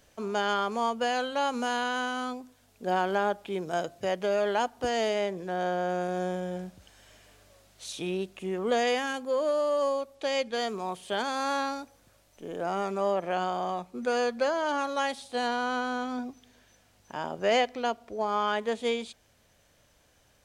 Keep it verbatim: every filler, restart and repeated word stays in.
Ma mon belle main, gala, tu me fais de la peine. Si tu voulais un goûter de mon sein, tu en auras de dans l'instinct, avec la pointe de ses